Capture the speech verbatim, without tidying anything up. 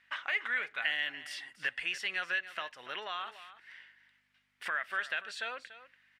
I agree with that. And the pacing of it felt a little off for a first episode.